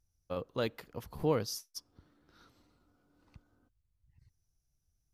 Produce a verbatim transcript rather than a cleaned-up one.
Like, of course.